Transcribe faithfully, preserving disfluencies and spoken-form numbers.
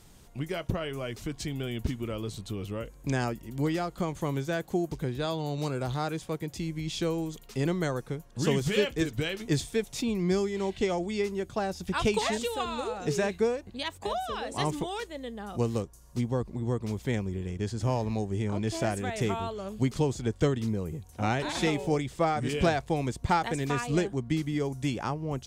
We got probably like fifteen million people that listen to us, right? Now, where y'all come from, is that cool? Because y'all on one of the hottest fucking T V shows in America. So it's, it's, it, baby. It's fifteen million, okay? Are we in your classification? Of course you are. Is that good? Yeah, of course. Absolutely. That's more than enough. Well, look, we work we working with family today. This is Harlem over here okay, on this side of the right, table. Harlem. We closer to thirty million. All right? Oh. Shade forty-five, yeah. This platform is popping and it's lit with B B O D. I want